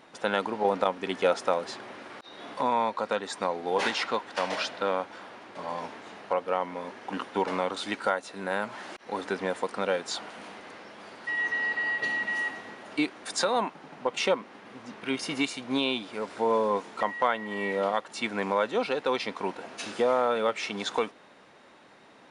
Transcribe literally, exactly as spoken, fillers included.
Остальная группа вон там вдалеке осталась. Катались на лодочках, потому что программа культурно-развлекательная. Ой, вот эта мне фотка нравится. И в целом, вообще, провести десять дней в компании активной молодежи — это очень круто. Я вообще нисколько